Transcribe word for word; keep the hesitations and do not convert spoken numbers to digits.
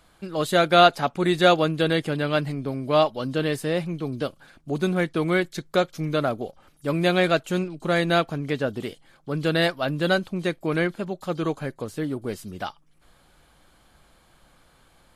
러시아가 자포리자 원전을 겨냥한 행동과 원전에서의 행동 등 모든 활동을 즉각 중단하고 역량을 갖춘 우크라이나 관계자들이 원전의 완전한 통제권을 회복하도록 할 것을 요구했습니다.